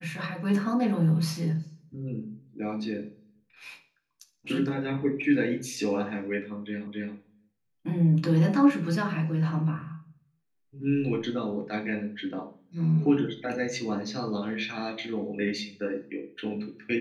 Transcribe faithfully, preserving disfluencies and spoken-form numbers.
是海龟汤那种游戏。嗯，了解，就是大家会聚在一起玩海龟汤，这样这样。嗯，对，但当时不叫海龟汤吧？嗯，我知道，我大概能知道，或嗯，者是大家一起玩像狼人杀这种类型的有这种推推